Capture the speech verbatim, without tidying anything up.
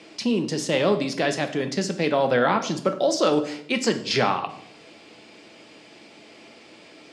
to say, oh, these guys have to anticipate all their options, but also it's a job.